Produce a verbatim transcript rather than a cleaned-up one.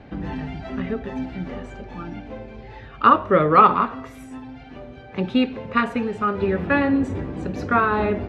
I hope it's a fantastic one. Opera rocks! And keep passing this on to your friends. Subscribe.